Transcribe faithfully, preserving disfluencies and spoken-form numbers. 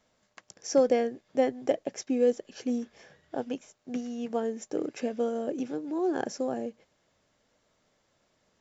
so then then that experience actually uh, makes me wants to travel even more lah so I